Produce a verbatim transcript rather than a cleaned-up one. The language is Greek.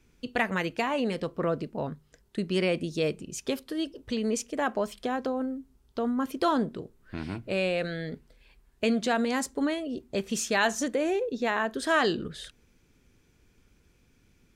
πραγματικά είναι το πρότυπο του υπηρέτη ηγέτη. Σκέφτομαι ότι πλυνίσκει τα πόθηκια των, των μαθητών του. Mm-hmm. Ε, εν τζαμέ, ας πούμε, θυσιάζεται για τους άλλους.